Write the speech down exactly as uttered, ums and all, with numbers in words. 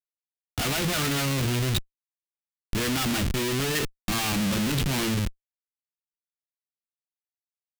I like having all those movies. They're not my favorite, um, but this one,